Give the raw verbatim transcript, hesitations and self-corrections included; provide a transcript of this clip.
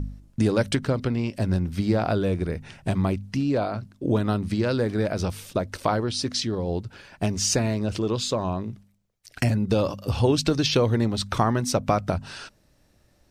the electric company, and then Via Alegre. And my tia went on Via Alegre as a like five or six year old and sang a little song. And the host of the show, her name was Carmen Zapata.